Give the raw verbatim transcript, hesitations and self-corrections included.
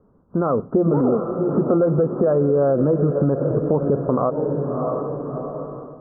Nou, Kimberly, superleuk dat jij uh, meedoet met de podcast van Art.